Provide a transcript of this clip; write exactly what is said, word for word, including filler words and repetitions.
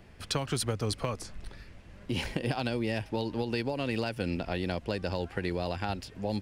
Talk to us about those putts. Yeah, I know, yeah. Well, well, the one on eleven, uh, you know, I played the hole pretty well. I had one